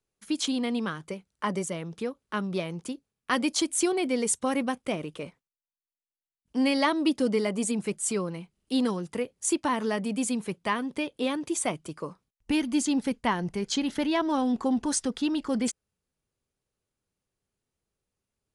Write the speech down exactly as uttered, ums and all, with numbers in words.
Officine animate, ad esempio, ambienti, ad eccezione delle spore batteriche. Nell'ambito della disinfezione, inoltre, si parla di disinfettante e antisettico. Per disinfettante ci riferiamo a un composto chimico des-